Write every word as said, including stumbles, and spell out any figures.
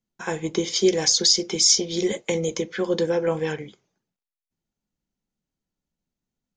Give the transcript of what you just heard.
avait défié la société civile, elle n'était plus redevable envers lui.